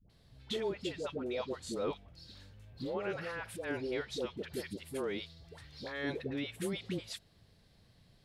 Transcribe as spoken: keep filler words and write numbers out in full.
two inches up on the upper slope, one and a half down here, sloped at fifty-three, and the three-piece